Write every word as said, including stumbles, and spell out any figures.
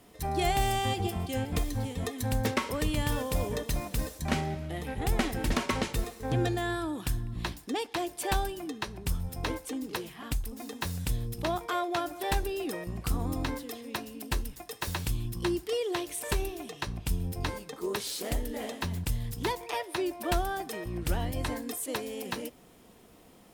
Yeah, yeah, yeah, yeah. Oh yeah, oh. Uh-huh. You know, make I tell you what thing will happen for our very own country. It be like say, it go shelle. Let everybody rise and say.